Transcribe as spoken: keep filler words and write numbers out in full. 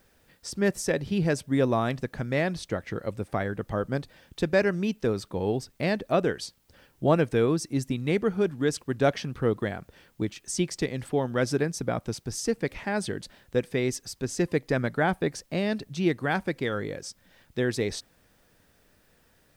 Smith said he has realigned the command structure of the fire department to better meet those goals and others. One of those is the Neighborhood Risk Reduction Program, which seeks to inform residents about the specific hazards that face specific demographics and geographic areas. There's a